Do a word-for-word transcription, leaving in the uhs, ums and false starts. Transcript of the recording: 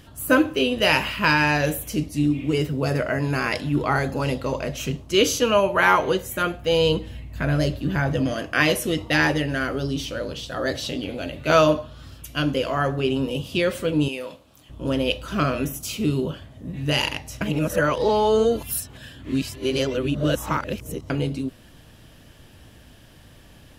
Something that has to do with whether or not you are going to go a traditional route with something, kind of like you have them on ice with that. They're not really sure which direction you're going to go. Um, they are waiting to hear from you when it comes to that. I'm going to say, oh, we did Hillary was hot. I'm going to do